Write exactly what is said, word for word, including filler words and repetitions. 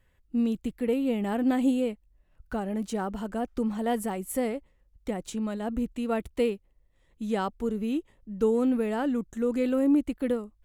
मी तिकडे येणार नाहीये, कारण ज्या भागात तुम्हाला जायचंय त्याची मला भीती वाटते. यापूर्वी दोन वेळा लुटलो गेलोय मी तिकडं.